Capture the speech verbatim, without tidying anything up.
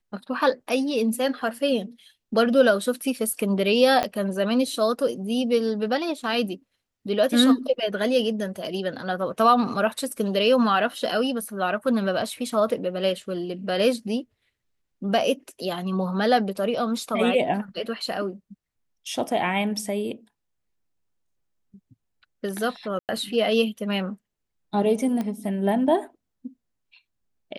مفتوحة لأي إنسان حرفيا. برضو لو شفتي في اسكندرية كان زمان الشواطئ دي بال- ببلاش عادي. دلوقتي امم. الشواطئ بقت غالية جدا تقريبا. أنا طب- طبعا ما رحتش اسكندرية وما أعرفش قوي، بس اللي أعرفه إن ما بقاش فيه شواطئ ببلاش، واللي ببلاش دي بقت يعني مهملة بطريقة مش طبيعية. سيئة. بقت وحشة قوي. شاطئ عام سيء. بالظبط، ما بقاش فيه أي اهتمام. قريت ان في فنلندا